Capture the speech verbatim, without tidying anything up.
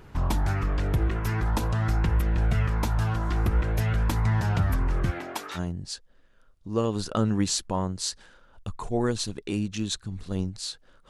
Love's unresponse, a chorus of ages' complaints,